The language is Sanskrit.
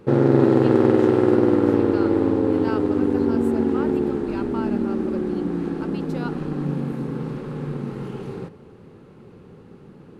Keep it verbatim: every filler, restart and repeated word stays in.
यदा भवतः सर्वाधिकं व्यापारः भवति अपि च